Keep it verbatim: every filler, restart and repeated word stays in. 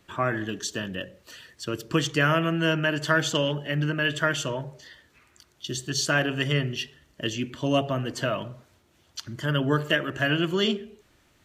harder to extend it. So it's pushed down on the metatarsal, end of the metatarsal, just this side of the hinge, as you pull up on the toe. And kind of work that repetitively.